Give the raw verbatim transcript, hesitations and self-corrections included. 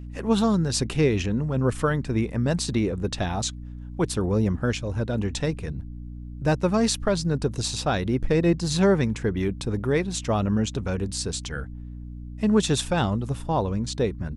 It was on this occasion, when referring to the immensity of the task which Sir William Herschel had undertaken, that the Vice President of the Society paid a deserving tribute to the great astronomer's devoted sister, in which is found the following statement.